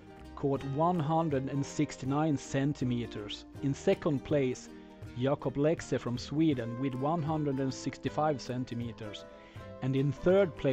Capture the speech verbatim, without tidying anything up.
caught one hundred sixty-nine centimeters. In second place, Jakob Lexe from Sweden with one hundred sixty-five centimeters. And in third place,